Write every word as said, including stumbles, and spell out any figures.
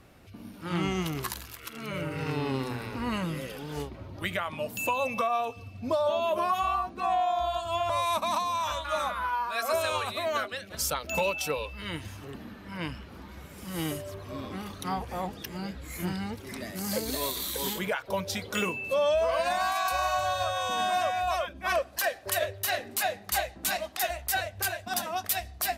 Mm. Mm. Mm. We got mofongo. Mofongo! Essa cebollita, mira. Sancocho. Mm. Mm. Mm. Oh, oh. Mm. Mm. Mm. We got conchiclu. Oh!